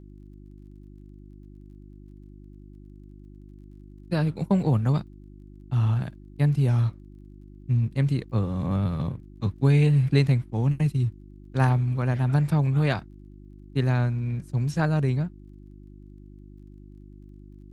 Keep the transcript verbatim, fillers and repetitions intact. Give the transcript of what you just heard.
Thực ra thì cũng không ổn đâu ạ. Ờ, em thì ờ, ừm, em thì ở ở quê lên thành phố này thì làm gọi là làm văn phòng thôi ạ. Thì là sống xa gia đình á.